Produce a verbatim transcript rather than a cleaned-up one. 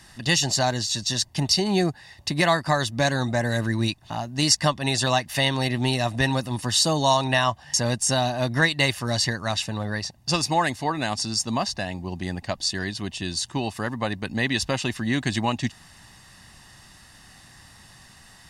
Petition side is to just continue to get our cars better and better every week. Uh, these companies are like family to me. I've been with them for so long now, so it's uh, a great day for us here at Roush Fenway Racing. So this morning, Ford announces the Mustang will be in the Cup Series, which is cool for everybody, but maybe especially for you because you won two